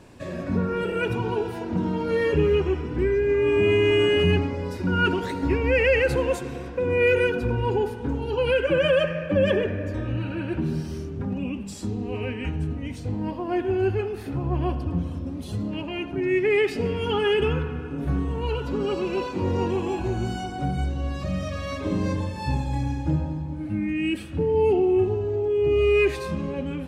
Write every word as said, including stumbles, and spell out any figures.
Wie furchtsame